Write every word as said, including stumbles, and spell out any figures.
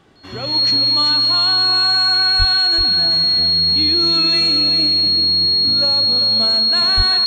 Broken my heart and now you leave, love of my life.